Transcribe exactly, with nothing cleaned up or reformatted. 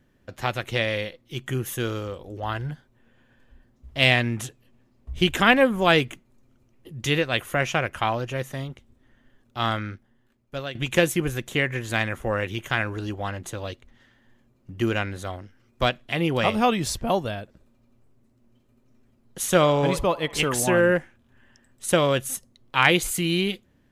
Tatake Ikusu one. And he kind of, like, did it, like, fresh out of college, I think. Um, but, like, because he was the character designer for it, he kind of really wanted to, like, do it on his own. But anyway. How the hell do you spell that? So. How do you spell Ixer one? So it's I C